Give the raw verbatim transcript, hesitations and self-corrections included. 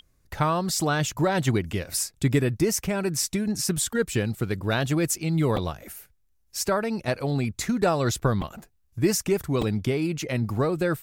com slash graduate gifts to get a discounted student subscription for the graduates in your life. Starting at only two dollars per month, this gift will engage and grow their